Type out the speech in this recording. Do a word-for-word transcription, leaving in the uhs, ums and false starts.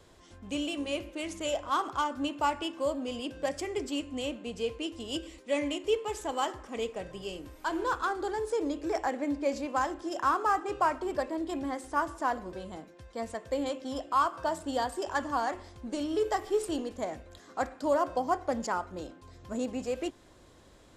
दिल्ली में फिर से आम आदमी पार्टी को मिली प्रचंड जीत ने बीजेपी की रणनीति पर सवाल खड़े कर दिए। अन्ना आंदोलन से निकले अरविंद केजरीवाल की आम आदमी पार्टी के गठन के महज सात साल हुए हैं। कह सकते हैं कि आपका सियासी आधार दिल्ली तक ही सीमित है और थोड़ा बहुत पंजाब में। वहीं बीजेपी